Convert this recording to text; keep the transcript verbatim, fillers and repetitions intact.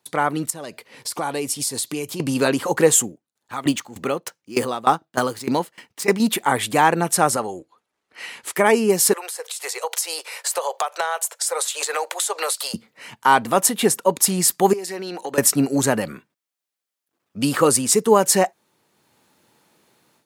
správný celek, skládající se z pěti bývalých okresů. Havlíčkův Brod, Jihlava, Pelhřimov, Třebíč a Žďár nad Sázavou. V kraji je sedm set čtyři obcí, z toho patnáct s rozšířenou působností a dvacet šest obcí s pověřeným obecním úřadem. Výchozí situace